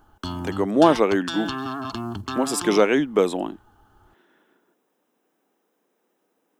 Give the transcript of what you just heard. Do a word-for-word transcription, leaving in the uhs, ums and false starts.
Fait que moi, j'aurais eu le goût. Moi, c'est ce que j'aurais eu de besoin.